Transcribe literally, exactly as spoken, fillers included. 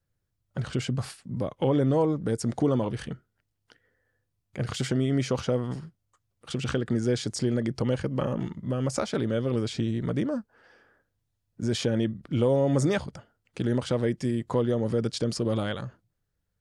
אני חושב שב-all in all בעצם כולם מרוויחים. אני חושב שמי מישהו עכשיו, אני חושב שחלק מזה שצליל נגיד תומכת במסע שלי, מעבר לזה שהיא מדהימה, זה שאני לא מזניח אותה. כאילו אם עכשיו הייתי כל יום עובד עד שתים עשרה בלילה,